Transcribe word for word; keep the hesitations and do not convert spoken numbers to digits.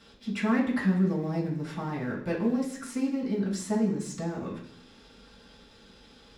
He tried to cover the light of the fire, but only succeeded in upsetting the stove.